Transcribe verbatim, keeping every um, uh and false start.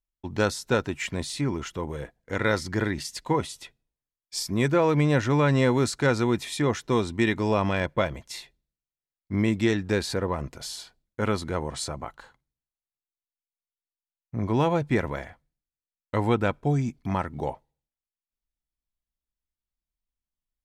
достаточно силы, чтобы разгрызть кость, снедало меня желание высказывать все, что сберегла моя память. Мигель де Сервантес. Разговор собак. Глава первая. Водопой Марго.